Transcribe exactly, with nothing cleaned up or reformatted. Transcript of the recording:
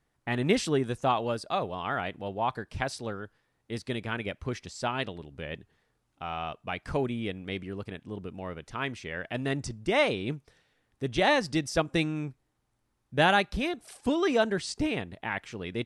And initially the thought was, oh, well, all right, well, Walker Kessler is going to kind of get pushed aside a little bit uh, by Cody, and maybe you're looking at a little bit more of a timeshare. And then today, the Jazz did something that I can't fully understand, actually. They